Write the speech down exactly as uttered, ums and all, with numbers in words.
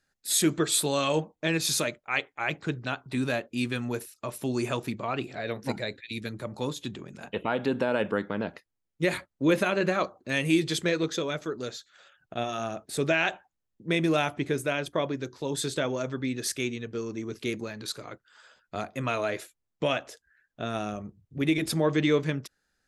super slow. And it's just like, I, I could not do that even with a fully healthy body. I don't think yeah. I could even come close to doing that. If I did that, I'd break my neck. Yeah, without a doubt. And he just made it look so effortless. Uh, so that made me laugh because that is probably the closest I will ever be to skating ability with Gabe Landeskog uh, in my life. But um, we did get some more video of him